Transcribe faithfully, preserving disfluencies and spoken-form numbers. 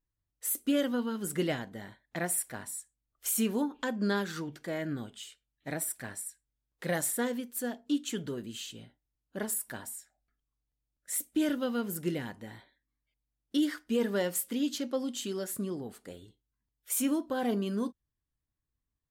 С первого взгляда. Рассказ. Всего одна жуткая ночь. Рассказ. Красавица и чудовище. Рассказ. С первого взгляда. Их первая встреча получилась неловкой. Всего пара минут